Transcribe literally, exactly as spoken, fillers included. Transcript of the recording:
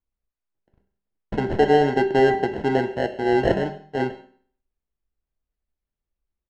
Considering the case of human saturation and